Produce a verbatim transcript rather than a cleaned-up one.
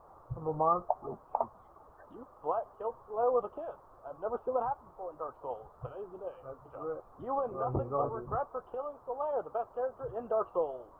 I'm a monster. You flat killed Slayer with a kiss. I've never seen that happen before in Dark Souls. Today's the day. That's right. You win nothing but regret for killing Slayer, the best character in Dark Souls.